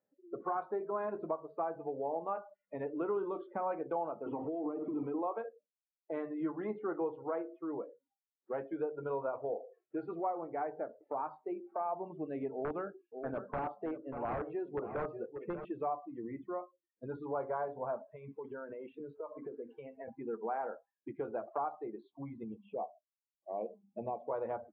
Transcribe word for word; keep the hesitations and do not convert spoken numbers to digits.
The prostate gland is about the size of a walnut, and it literally looks kind of like a donut. There's a hole right through the middle of it, and the urethra goes right through it, right through the, the middle of that hole. This is why when guys have prostate problems when they get older, and their prostate enlarges, what it does is it pinches off the urethra, and this is why guys will have painful urination and stuff because they can't empty their bladder, because that prostate is squeezing it shut. All right? And that's why they have to